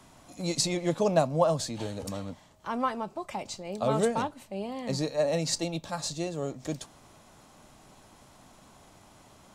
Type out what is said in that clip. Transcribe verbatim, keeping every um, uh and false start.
You, so you're recording now. What else are you doing at the moment? I'm writing my book, actually. Oh, my really? Autobiography, yeah. Is it uh, any steamy passages or a good...